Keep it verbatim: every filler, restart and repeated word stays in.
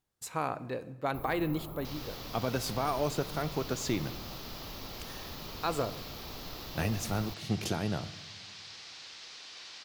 Haar, der, waren beide nicht bei Giga. Aber das war aus der Frankfurter Szene. Azad. Nein, das war wirklich ein kleiner.